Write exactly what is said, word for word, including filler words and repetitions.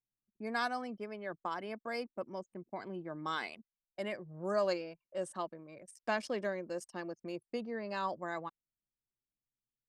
you're not only giving your body a break, but most importantly, your mind. And it really is helping me, especially during this time with me figuring out where I want